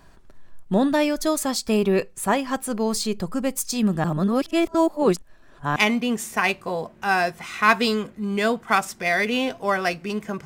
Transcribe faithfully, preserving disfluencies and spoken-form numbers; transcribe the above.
問題を調査している再発防止特別チームが物系統法 ending cycle of having no prosperity or like being completely